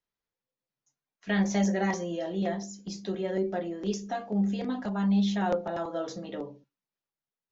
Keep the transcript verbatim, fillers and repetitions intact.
Francesc Grasi i Elies, historiador i periodista, confirma que va néixer al Palau dels Miró.